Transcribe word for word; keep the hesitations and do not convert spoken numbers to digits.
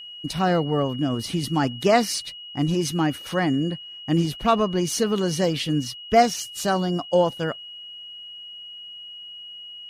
entire world knows. He's my guest, and he's my friend, and he's probably civilization's best-selling author.